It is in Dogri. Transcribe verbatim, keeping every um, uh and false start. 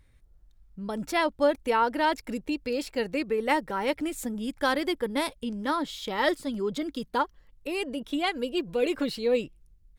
मंचै उप्पर त्यागराज कृति पेश करदे बेल्लै गायक ने संगीतकारें दे कन्नै इन्ना शैल संयोजन कीता, एह् दिक्खियै मिगी बड़ी खुशी होई।